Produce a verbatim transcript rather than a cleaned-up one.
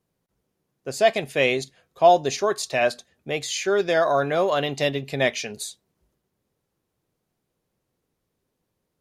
The second phase, called the shorts test, makes sure there are no unintended connections.